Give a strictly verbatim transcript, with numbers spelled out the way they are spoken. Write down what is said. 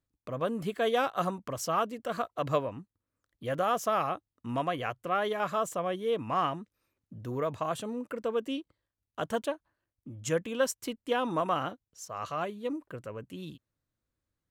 प्रबन्धिकया अहं प्रसादितः अभवं यदा सा मम यात्रायाः समये मां दूरभाषं कृतवती अथ च जटिलस्थित्यां मम साहाय्यं कृतवती।